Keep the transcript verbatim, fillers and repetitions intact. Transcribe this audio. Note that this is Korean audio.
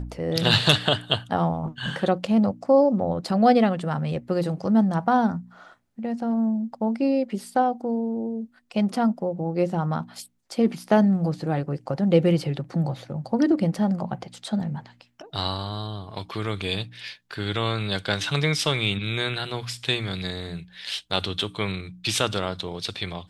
같은. 어, 그렇게 해놓고, 뭐, 정원이랑을 좀 아마 예쁘게 좀 꾸몄나 봐. 그래서 거기 비싸고 괜찮고, 거기서 아마 제일 비싼 곳으로 알고 있거든. 레벨이 제일 높은 곳으로. 거기도 괜찮은 것 같아. 추천할 만하게. 아, 어, 그러게. 그런 약간 상징성이 있는 한옥 스테이면은 나도 조금 비싸더라도 어차피 막